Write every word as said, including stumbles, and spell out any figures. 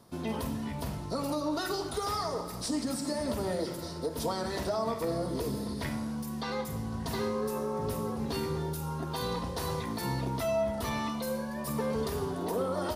And the little girl, she just gave me a twenty dollar bill.